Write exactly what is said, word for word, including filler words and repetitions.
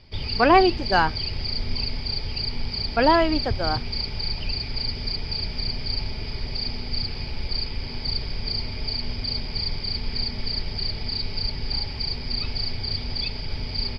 ¿Vos las habéis visto todas? ¿Vos las habéis visto todas?